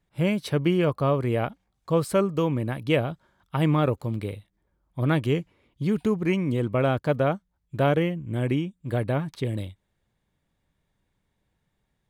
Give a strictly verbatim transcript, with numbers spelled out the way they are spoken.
ᱦᱮᱸ ᱪᱷᱚᱵᱤ ᱟᱸᱠᱟᱣ ᱨᱮᱭᱟᱜ ᱠᱚᱣᱥᱚᱞ ᱫᱚ ᱢᱮᱱᱟᱜ ᱜᱮᱭᱟ ᱟᱭᱢᱟ ᱨᱚᱠᱚᱢ ᱜᱮ᱾ ᱚᱱᱟᱜᱮ ᱤᱭᱩᱴᱩᱵᱽ ᱨᱤᱧ ᱧᱮᱞ ᱵᱟᱲᱟ ᱟᱠᱟᱫᱟ, ᱫᱟᱨᱮ, ᱱᱟᱹᱲᱤ, ᱜᱟᱰᱟ, ᱪᱮᱬᱮ᱾